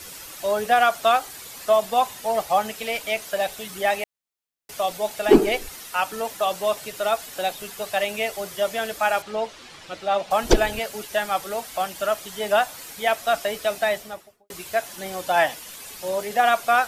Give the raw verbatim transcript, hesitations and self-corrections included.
और इधर आपका टॉप बॉक्स और हॉर्न के लिए एक सेलेक्ट स्विच दिया गया। टॉप बॉक्स चलाएंगे आप लोग टॉप बॉक्स की तरफ सेलेक्ट स्विच को करेंगे और जब भी एम्पलीफायर आप लोग मतलब हॉर्न चलाएंगे उस टाइम आप लोग हॉर्न तरफ कीजिएगा। ये आपका सही चलता है, इसमें आपको कोई दिक्कत नहीं होता है। और इधर आपका